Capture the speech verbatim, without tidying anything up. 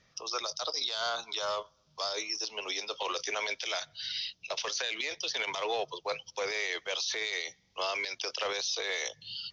dos de la tarde, ya, ya va a ir disminuyendo paulatinamente la, la fuerza del viento. Sin embargo, pues bueno, puede verse nuevamente otra vez eh,